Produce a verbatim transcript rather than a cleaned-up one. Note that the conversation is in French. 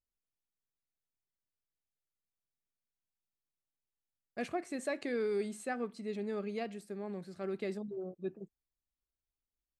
Bah, je crois que c'est ça qu'ils servent au petit déjeuner au Riyad, justement, donc ce sera l'occasion de, de tester.